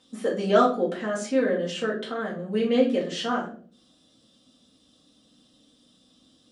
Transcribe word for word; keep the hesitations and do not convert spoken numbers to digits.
that the elk will pass here in a short time, and we may get a shot.